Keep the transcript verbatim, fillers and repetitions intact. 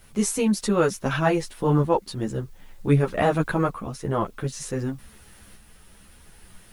This seems to us the highest form of optimism we have ever come across in art criticism.